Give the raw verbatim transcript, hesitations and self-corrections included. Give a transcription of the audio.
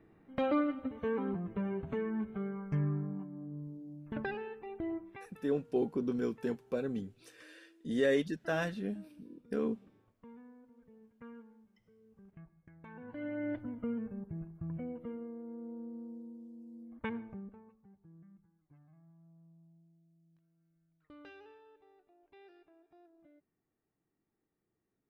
Ter um pouco do meu tempo para mim. E aí de tarde eu